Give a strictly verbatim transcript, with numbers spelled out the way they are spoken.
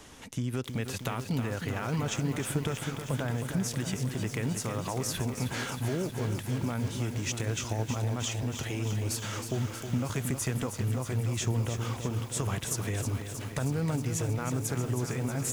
Die wird mit Daten der Realmaschine gefüttert und eine künstliche Intelligenz soll herausfinden, wo und wie man hier die Stellschrauben einer Maschine drehen muss, um noch effizienter und noch energieschonender und so weiter zu werden. Dann will man diese Nanozellulose in ein